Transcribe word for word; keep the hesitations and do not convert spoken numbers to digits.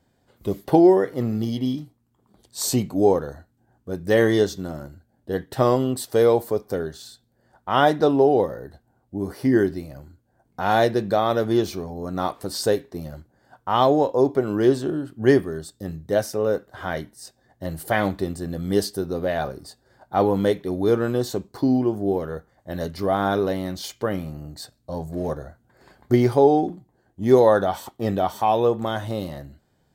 The poor and needy seek water, but there is none. Their tongues fail for thirst. I, the Lord, will hear them. I, the God of Israel, will not forsake them. I will open rivers in desolate heights and fountains in the midst of the valleys. I will make the wilderness a pool of water and a dry land springs of water. Behold, you are the, in the hollow of my hand.